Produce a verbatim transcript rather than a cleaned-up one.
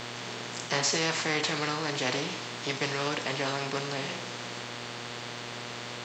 S A F Ferry Terminal and Jetty, Yin Bin Road and Jalan Boon Lay.